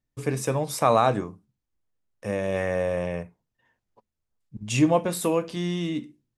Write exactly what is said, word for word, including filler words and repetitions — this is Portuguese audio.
oferecendo um salário é, de uma pessoa que